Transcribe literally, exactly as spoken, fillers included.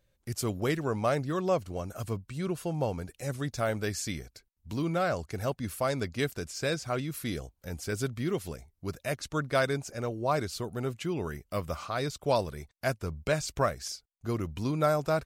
It's a way to remind your loved one of a beautiful moment every time they see it. Blue Nile can help you find the gift that says how you feel and says it beautifully, with expert guidance and a wide assortment of jewelry of the highest quality at the best price. Go to Blue Nile dot